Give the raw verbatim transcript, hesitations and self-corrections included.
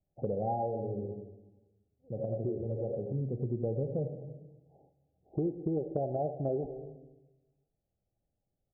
probable, la cantidad de la cuarta quinta, ese tipo de cosas. Sí, sí, o sea, más me gusta.